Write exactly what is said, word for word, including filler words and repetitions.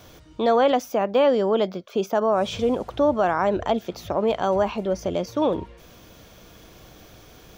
نوال السعداوي ولدت في سبعة وعشرين أكتوبر عام ألف وتسعمائة وواحد وثلاثين.